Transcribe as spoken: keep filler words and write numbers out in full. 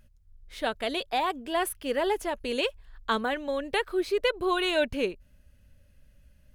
সকালে এক গ্লাস কেরালা চা পেলে আমার মনটা খুশিতে ভরে ওঠে।